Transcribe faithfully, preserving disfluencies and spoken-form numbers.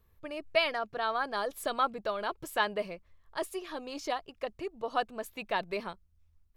ਆਪਣੇ ਭੈਣਾਂ ਭਰਾਵਾਂ ਨਾਲ ਸਮਾਂ ਬਿਤਾਉਣਾ ਪਸੰਦ ਹੈ। ਅਸੀਂ ਹਮੇਸ਼ਾ ਇਕੱਠੇ ਬਹੁਤ ਮਸਤੀ ਕਰਦੇ ਹਾਂ।